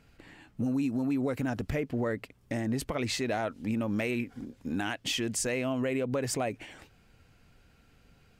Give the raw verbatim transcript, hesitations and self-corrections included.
when we when we working out the paperwork, and this probably shit out, you know, may not should say on radio, but it's like